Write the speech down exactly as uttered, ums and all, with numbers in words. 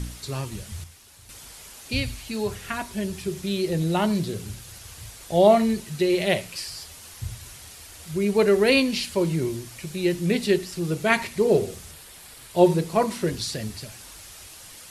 Slavia. If you happen to be in London on day X, we would arrange for you to be admitted through the back door of the conference center